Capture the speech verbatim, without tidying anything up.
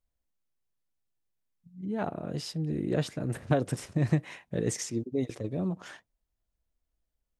Ya şimdi yaşlandık artık. Öyle eskisi gibi değil tabii ama